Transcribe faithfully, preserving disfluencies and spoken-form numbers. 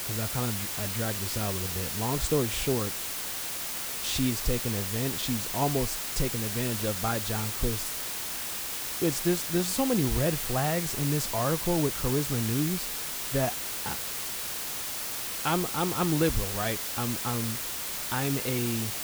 because I kind of I dragged this out a little bit. Long story short, she's taken advantage. She's almost taken advantage of by John Crist. It's this. There's so many red flags in this article with Charisma News that I, I'm I'm I'm liberal, right? I'm I'm I'm a